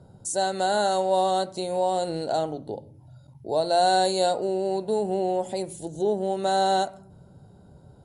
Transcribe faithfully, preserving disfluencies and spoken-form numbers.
السماوات والأرض ولا يؤوده حفظهما